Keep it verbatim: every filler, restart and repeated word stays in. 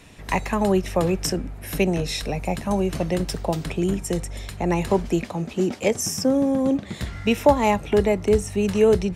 I can't wait for it to finish. Like, I can't wait for them to complete it, and I hope they complete it soon. Before I uploaded this video, the